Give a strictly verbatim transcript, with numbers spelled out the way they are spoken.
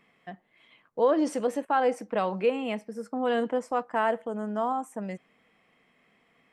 Hoje, se você fala isso pra alguém, as pessoas ficam olhando pra sua cara, falando, nossa, mas